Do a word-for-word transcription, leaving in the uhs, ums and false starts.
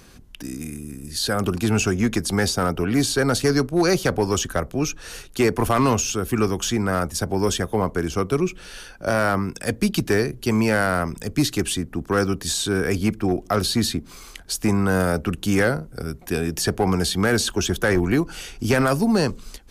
της Ανατολικής Μεσογείου και της Μέσης Ανατολής, ένα σχέδιο που έχει αποδώσει καρπούς και προφανώς φιλοδοξεί να τις αποδώσει ακόμα περισσότερους. Ε, επίκειται και μια επίσκεψη του Προέδρου της Αιγύπτου Αλ-Σίσι στην uh, Τουρκία uh, τις επόμενες ημέρες, στις είκοσι επτά Ιουλίου, για να δούμε